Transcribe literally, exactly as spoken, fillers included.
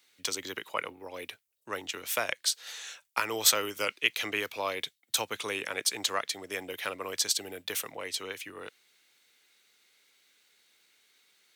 does exhibit quite a wide range of effects, and also that it can be applied topically and it's interacting with the endocannabinoid system in a different way to if you were